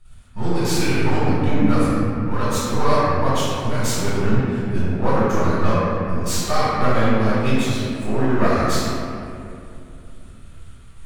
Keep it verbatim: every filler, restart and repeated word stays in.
Only sit at home and do nothing, or else go out and watch the grass withering and the water drying up and the stock dying by inches before your eyes.